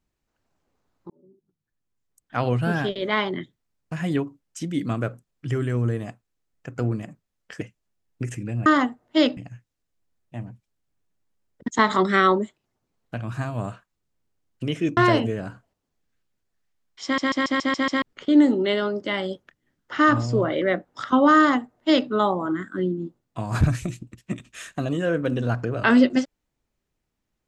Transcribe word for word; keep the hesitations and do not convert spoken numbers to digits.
เอาถ้าโอเคได้นะถ้าให้ยกจิบิมาแบบเร็วๆเลยเนี่ยการ์ตูนเนี่ยคือนึกถึงเรื่องอะไรถ้าพระเอกเนี่ยแอมปราสาทของฮาวไหมแต่ของห้าวเหรออันนี้คือใใจเลยเหรช่อใช่ใช่ใช่ใช่ใช่ใช่ที่หนึ่งในดวงใจภาอ๋อพสวยแบบเขาวาดพระเอกหล่อนะเอาดีอ๋ออันนั้นนี่จะเป็นประเด็นหลักหรือเปล่าๆเอาไม่ใช่ไม่ใช่